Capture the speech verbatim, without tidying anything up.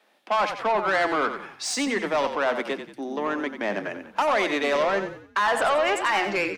Posh programmer, senior developer advocate, Lauren McManaman. How are you today, Lauren? As always, I am doing